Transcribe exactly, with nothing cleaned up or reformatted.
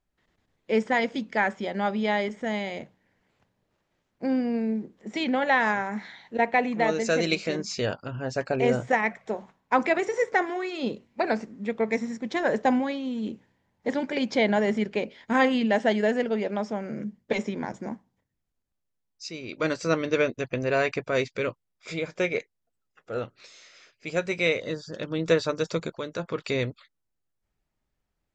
esa eficacia, no había ese, mm, sí, ¿no? La, la Como calidad de del esa servicio. diligencia, ajá, esa calidad. Exacto. Aunque a veces está muy, bueno, sí, yo creo que sí has escuchado, está muy, es un cliché, ¿no? Decir que, ay, las ayudas del gobierno son pésimas, ¿no? Sí, bueno, esto también depen- dependerá de qué país, pero fíjate que, perdón, fíjate que es, es muy interesante esto que cuentas porque